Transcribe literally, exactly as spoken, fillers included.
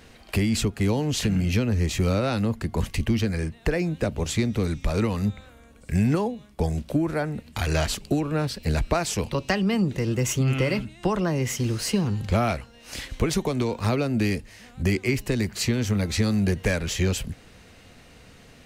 que hizo que once millones de ciudadanos, que constituyen el treinta por ciento del padrón, no concurran a las urnas en las PASO. Totalmente, el desinterés mm. por la desilusión. Claro. Por eso cuando hablan de, de esta elección es una elección de tercios,